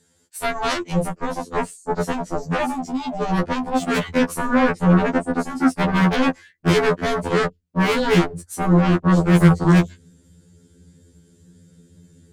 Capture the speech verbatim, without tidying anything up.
Sunlight is a process of photosynthesis. doesn't need your plant مش محتاج sunlight في عملية الفوتوسينثيز العادية لأن البلانت ايه؟ need sunlight مش doesn't need.